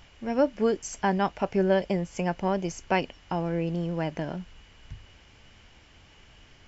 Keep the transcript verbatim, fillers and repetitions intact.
rubber boots are not popular in Singapore despite our rainy weather